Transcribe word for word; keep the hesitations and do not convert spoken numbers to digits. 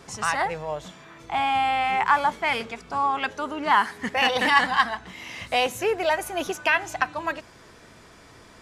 Ακριβώς. Ε, αλλά θέλει και αυτό λεπτό δουλειά. Τέλεια. Εσύ δηλαδή συνεχείς, κάνεις ακόμα και